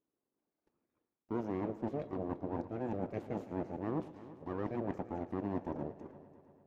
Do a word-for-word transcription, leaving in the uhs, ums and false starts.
Posa èmfasi en la cobertura de notícies regionals de l'àrea metropolitana de Toronto.